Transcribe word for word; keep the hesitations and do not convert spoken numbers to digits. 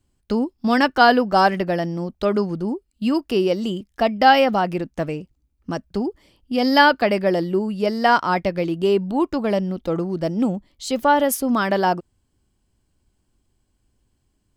ಮತ್ತು ಮೊಣಕಾಲು ಗಾರ್ಡ್‌ಗಳನ್ನು ತೊಡುವುದು ಯುಕೆಯಲ್ಲಿ ಕಡ್ಡಾಯವಾಗಿರುತ್ತವೆ ಮತ್ತು ಎಲ್ಲಾ ಕಡೆಗಳಲ್ಲೂ ಎಲ್ಲಾ ಆಟಗಳಿಗೆ ಬೂಟುಗಳನ್ನು ತೊಡುವುದನ್ನು ಶಿಫಾರಸು ಮಾಡಲಾಗುತ್ತದೆ.